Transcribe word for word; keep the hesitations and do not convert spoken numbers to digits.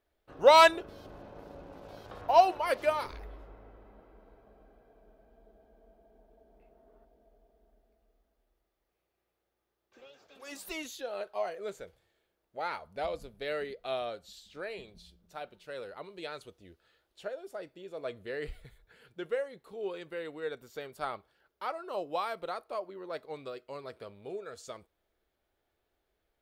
Run! Oh my God! PlayStation. All right, listen. Wow, that was a very uh strange type of trailer. I'm gonna be honest with you. Trailers like these are like very, they're very cool and very weird at the same time. I don't know why, but I thought we were like on the like, on like the moon or something.